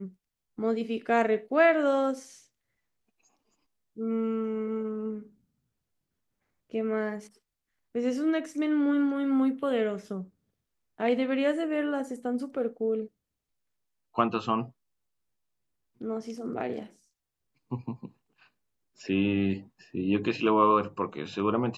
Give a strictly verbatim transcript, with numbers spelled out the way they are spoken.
Modificar recuerdos. Mm, ¿qué más? Pues es un X-Men muy, muy, muy poderoso. Ay, deberías de verlas, están súper cool. ¿Cuántas son? No, sí son varias. Sí, sí, yo que sí lo voy a ver porque seguramente